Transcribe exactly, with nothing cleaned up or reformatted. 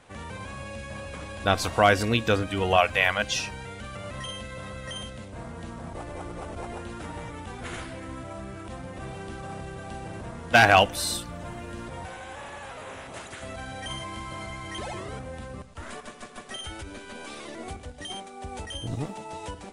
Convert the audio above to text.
Not surprisingly, doesn't do a lot of damage. That helps.